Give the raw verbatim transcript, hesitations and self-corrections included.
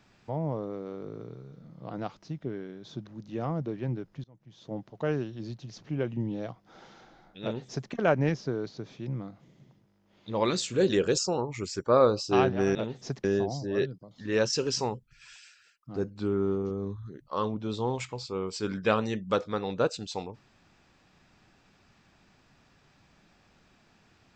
euh, un article, ceux de Woodien, deviennent de plus en plus sombres. Pourquoi ils n'utilisent plus la lumière? Euh, Mhm. C'est de quelle année ce, ce film? Alors là, celui-là, il est récent, hein, je sais pas, Ah, c'est il y mais a- c'est c'est- récent, ouais, c'est- bah, il est assez récent, hein. ouais. Date de un ou deux ans, je pense. euh, C'est le dernier Batman en date, il me semble, hein.